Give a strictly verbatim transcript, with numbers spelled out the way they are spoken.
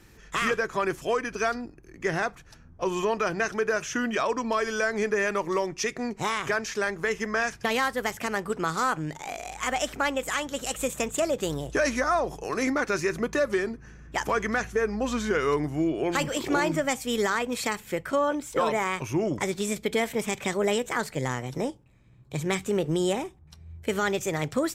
Hier hat er keine Freude dran gehabt. Also Sonntagnachmittag schön die Automeile lang, hinterher noch Long Chicken, ja. Ganz schlank weggemacht. Naja, sowas kann man gut mal haben. Aber ich meine jetzt eigentlich existenzielle Dinge. Ja, ich auch. Und ich mach das jetzt mit Devin. Ja. Weil gemacht werden muss es ja irgendwo. Und, Heiko, ich meine sowas wie Leidenschaft für Kunst ja, oder... Ach so. Also dieses Bedürfnis hat Carola jetzt ausgelagert, ne? Das macht sie mit mir. Wir waren jetzt in ein Post